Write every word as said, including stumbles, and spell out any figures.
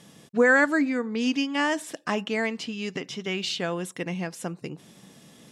Wherever you're meeting us, I guarantee you that today's show is going to have something